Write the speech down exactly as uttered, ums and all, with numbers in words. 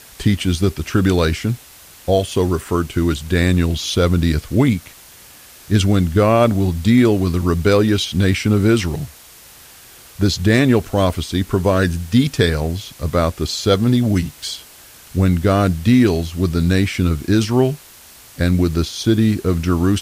teaches that the tribulation, also referred to as Daniel's seventieth week, is when God will deal with the rebellious nation of Israel. This Daniel prophecy provides details about the seventy weeks when God deals with the nation of Israel and with the city of Jerusalem.